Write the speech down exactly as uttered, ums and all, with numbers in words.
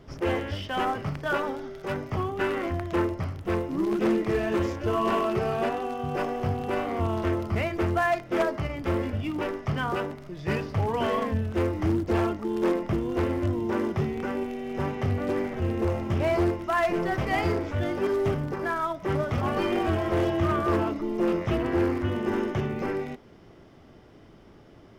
Short store, oh yeah. Rudy gets started. Can't fight against the youth now, cause it's wrong. You got good, Rudy. Can't fight against the youth now, cause it's wrong.